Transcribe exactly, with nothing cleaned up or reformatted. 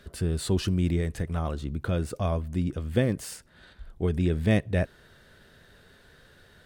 to social media and technology because of the events or the event that